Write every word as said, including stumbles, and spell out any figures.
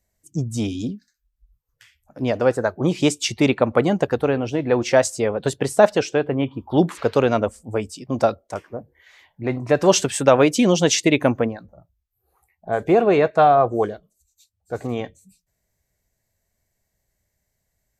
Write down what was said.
идеи. Нет, давайте так. У них есть четыре компонента, которые нужны для участия. То есть представьте, что это некий клуб, в который надо войти. Ну так, так да. Для, для того, чтобы сюда войти, нужно четыре компонента. Первый – это воля. Как не...